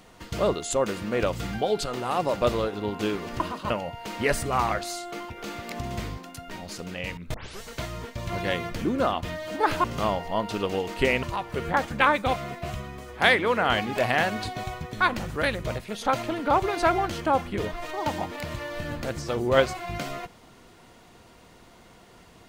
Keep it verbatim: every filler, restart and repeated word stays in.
Well, the sword is made of molten lava, but it'll do. No. Yes, Lars. Awesome name. Okay, Luna. Oh, onto the volcano. I'm prepared to die, Goblin. Hey, Luna, I need a hand. Ah, not really, but if you start killing goblins, I won't stop you. Oh, that's the worst.